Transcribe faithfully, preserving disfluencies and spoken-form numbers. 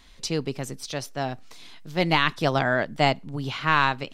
too, because it's just the vernacular that we have